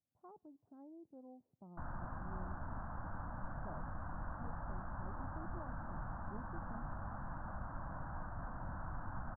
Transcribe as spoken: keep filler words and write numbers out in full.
probably tiny little spots of so take some hydrogen peroxide into some